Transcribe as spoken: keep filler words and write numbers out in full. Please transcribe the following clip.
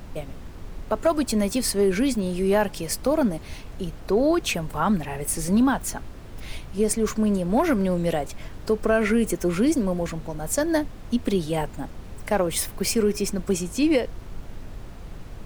Попробуйте найти в своей жизни ее яркие стороны и то, чем вам нравится заниматься. Если уж мы не можем не умирать, то прожить эту жизнь мы можем полноценно и приятно. Короче, сфокусируйтесь на позитиве.